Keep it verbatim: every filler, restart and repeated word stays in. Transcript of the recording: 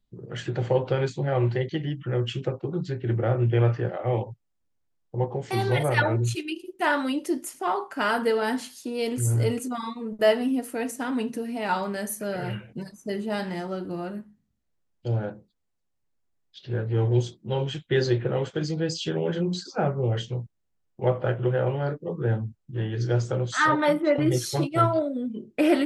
Acho que tá faltando isso no Real, não tem equilíbrio, né? O time tá todo desequilibrado, não tem lateral, é uma É, confusão mas é um danada, time que tá muito desfalcado. Eu acho que eles, né? eles vão, devem reforçar muito o Real nessa, nessa janela agora. É, acho que havia alguns nomes de peso aí, que não, acho que eles investiram onde não precisavam, eu acho, né? O ataque do Real não era o problema. E aí eles gastaram Ah, só mas praticamente eles com o ataque. tinham, eles